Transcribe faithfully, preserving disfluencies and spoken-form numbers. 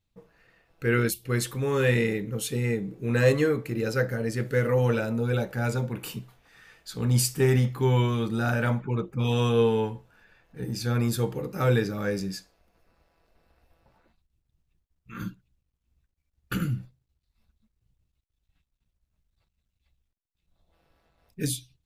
Pero después como de, no sé, un año quería sacar ese perro volando de la casa porque son histéricos, ladran por todo y son insoportables a veces. Es,